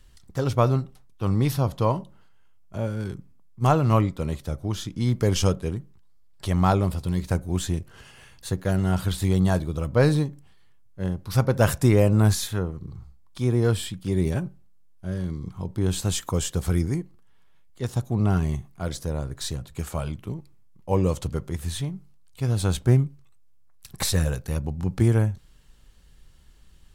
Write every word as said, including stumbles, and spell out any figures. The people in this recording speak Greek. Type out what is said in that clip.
Τέλος πάντων, τον μύθο αυτό ε, μάλλον όλοι τον έχετε ακούσει ή οι περισσότεροι, και μάλλον θα τον έχετε ακούσει σε κάνα χριστουγεννιάτικο τραπέζι, ε, που θα πεταχτεί ένας ε, κυρίως η κυρία, ε, ο οποίος θα σηκώσει το φρύδι και θα κουνάει αριστερά-δεξιά το κεφάλι του, όλο αυτοπεποίθηση, και θα σας πει: ξέρετε από πού πήρε